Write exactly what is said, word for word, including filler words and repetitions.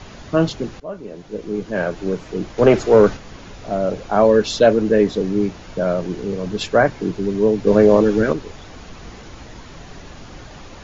constant plug-ins that we have with the twenty-four uh, hours, seven days a week, um, you know, distractions of the world going on around us.